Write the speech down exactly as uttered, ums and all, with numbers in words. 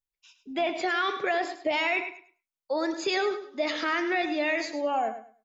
The town prospered until the Hundred Years' War.